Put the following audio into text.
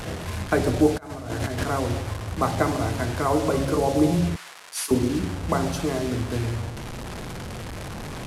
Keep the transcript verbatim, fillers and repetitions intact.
hay trong cuộc camera hàng cao bà camera hàng cao bay crop ní súng ban ngay mình tình